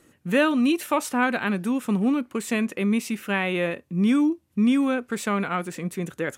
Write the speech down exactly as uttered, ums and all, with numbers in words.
Wel niet vasthouden aan het doel van honderd procent emissievrije nieuw, nieuwe personenauto's in twintig dertig.